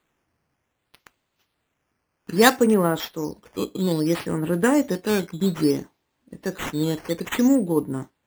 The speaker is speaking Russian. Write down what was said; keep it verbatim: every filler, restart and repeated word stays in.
Я поняла, что, ну, если он рыдает, это к беде, это к смерти, это к чему угодно.